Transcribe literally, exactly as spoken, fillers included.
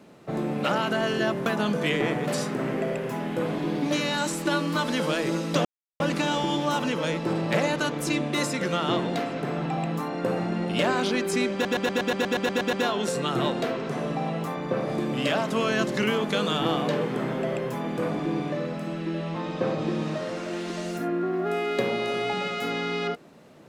Надо ли об этом петь? Не останавливай, только улавливай этот тебе сигнал. Я же тебя узнал, я твой открыл канал.